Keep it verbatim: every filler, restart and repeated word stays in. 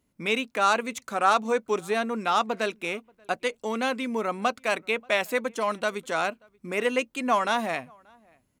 ਮੇਰੀ ਕਾਰ ਵਿੱਚ ਖ਼ਰਾਬ ਹੋਏ ਪੁਰਜ਼ਿਆਂ ਨੂੰ ਨਾ ਬਦਲ ਕੇ ਅਤੇ ਉਹਨਾਂ ਦੀ ਮੁਰੰਮਤ ਕਰਕੇ ਪੈਸੇ ਬਚਾਉਣ ਦਾ ਵਿਚਾਰ ਮੇਰੇ ਲਈ ਘਿਣਾਉਣਾ ਹੈ।